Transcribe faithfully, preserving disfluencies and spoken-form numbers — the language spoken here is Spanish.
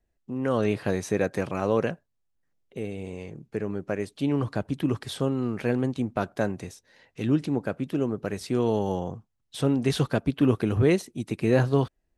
No deja de ser aterradora, eh, pero me parece, tiene unos capítulos que son realmente impactantes. El último capítulo me pareció, son de esos capítulos que los ves y te quedas dos